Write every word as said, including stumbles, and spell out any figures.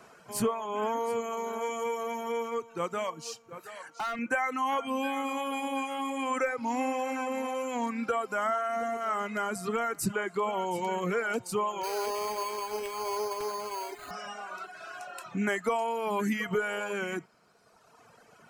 تو داداش عمدن عبورمون دادن از قتلگاه تو، نگاهی به